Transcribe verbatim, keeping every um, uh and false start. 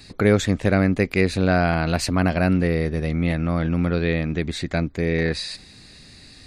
Creo sinceramente que es la, la semana grande de Daimiel, ¿no? El número de, de visitantes